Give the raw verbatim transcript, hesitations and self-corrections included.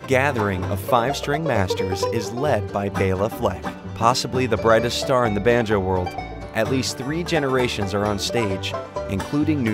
Gathering of Five String Masters is led by Bela Fleck, possibly the brightest star in the banjo world. At least three generations are on stage, including new